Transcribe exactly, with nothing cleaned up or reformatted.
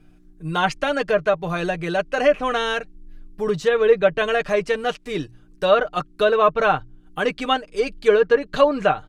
नाश्ता न करता पोहायला गेलात तर हेच होणार. पुढच्या वेळी गटांगळ्या खायच्या नसतील तर अक्कल वापरा आणि किमान एक केळं तरी खाऊन जा.